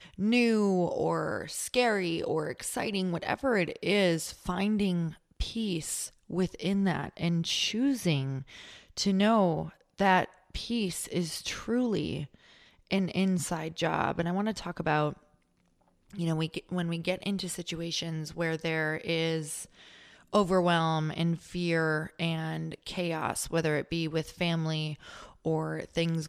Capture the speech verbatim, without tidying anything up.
new or scary or exciting, whatever it is, finding peace within that and choosing to know that peace is truly an inside job. And I want to talk about, you know, we get, when we get into situations where there is overwhelm and fear and chaos, whether it be with family or things